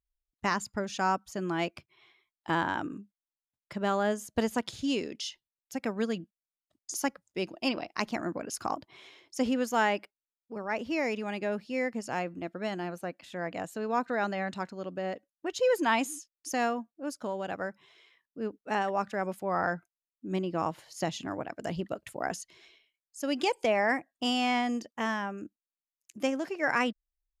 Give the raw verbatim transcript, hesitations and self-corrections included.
Bass Pro Shops and like um, Cabela's, but it's like huge. It's like a really, it's like a big one. Anyway, I can't remember what it's called. So he was like, we're right here. Do you want to go here? Because I've never been. I was like, sure, I guess. So we walked around there and talked a little bit, which he was nice. So it was cool, whatever. We uh, walked around before our mini golf session or whatever that he booked for us. So we get there and um, they look at your I D